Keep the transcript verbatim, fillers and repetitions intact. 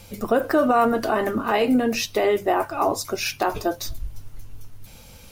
Die Brücke war mit einem eigenen Stellwerk ausgestattet.